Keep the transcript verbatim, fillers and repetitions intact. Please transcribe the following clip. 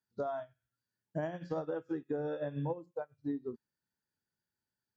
time, and South Africa and most countries of